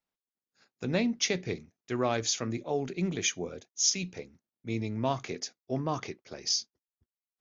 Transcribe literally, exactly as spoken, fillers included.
The name Chipping derives from the Old English word "seeping", meaning market or market-place.